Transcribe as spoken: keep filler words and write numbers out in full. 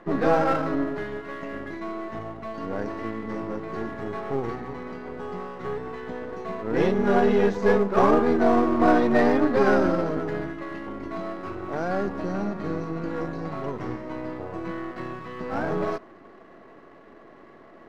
down like you never did before. Linda, you're still calling on my name, girl. I can't do it anymore. I'm